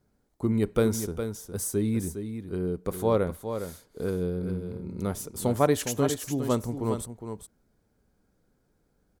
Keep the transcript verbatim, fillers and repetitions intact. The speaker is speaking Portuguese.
com a minha pança, a, pança a sair, a sair uh, para uh, fora. Para fora. Uh, uh, não é, são, são várias questões que se levantam com o